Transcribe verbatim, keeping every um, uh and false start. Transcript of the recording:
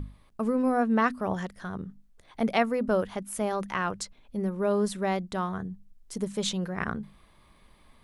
A rumor of mackerel had come, and every boat had sailed out in the rose-red dawn to the fishing ground.